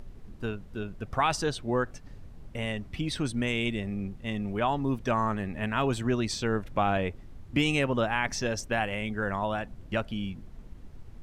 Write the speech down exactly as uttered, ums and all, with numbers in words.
the, the, the process worked, and peace was made, and, and we all moved on, and, and I was really served by being able to access that anger and all that yucky